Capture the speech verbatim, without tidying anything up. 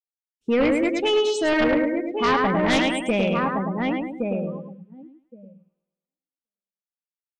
Here is your change, sir. Have a nice day. Have a nice day.